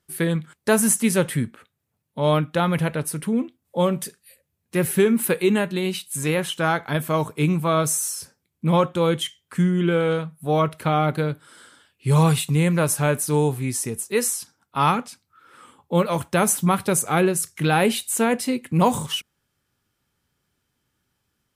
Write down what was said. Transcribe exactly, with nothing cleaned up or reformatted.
Film. Das ist dieser Typ. Und damit hat er zu tun. Und der Film verinnerlicht sehr stark einfach auch irgendwas norddeutsch, kühle, wortkarge. Ja, ich nehme das halt so, wie es jetzt ist. Art. Und auch das macht das alles gleichzeitig noch